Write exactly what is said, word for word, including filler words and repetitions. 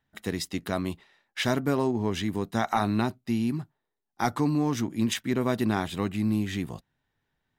charakteristikami Šarbelovho života a nad tým, ako môžu inšpirovať náš rodinný život.